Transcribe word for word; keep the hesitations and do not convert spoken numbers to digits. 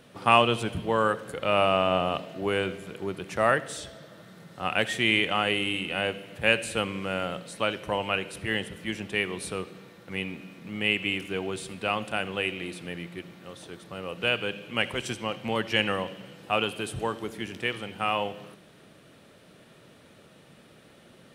How does it work uh, with with the charts? Uh, actually, I I've had some uh, slightly problematic experience with Fusion tables. So, I mean, maybe if there was some downtime lately, so maybe you could also explain about that. But my question is more general. How does this work with Fusion tables, and how